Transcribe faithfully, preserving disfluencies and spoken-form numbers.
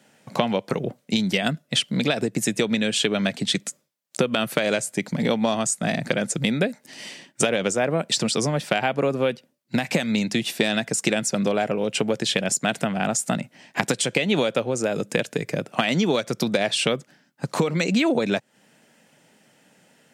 a Canva Pro ingyen, és még lehet egy picit jobb minőségben, meg kicsit többen fejlesztik, meg jobban használják a rendszer, mindegy, zárójelbe zárva, és te most azon vagy felháborodva, hogy nekem, mint ügyfélnek ez kilencven dollárral olcsóbb volt, és én ezt mertem választani. Hát, ha csak ennyi volt a hozzáadott értéked, ha ennyi volt a tudásod, akkor még jó, hogy le.